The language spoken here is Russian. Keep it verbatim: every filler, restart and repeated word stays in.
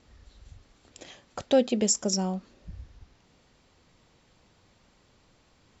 кто тебе сказал